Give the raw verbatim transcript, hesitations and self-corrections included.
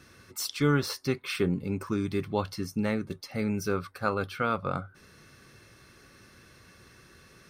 Its jurisdiction included what is now the towns of Calatrava.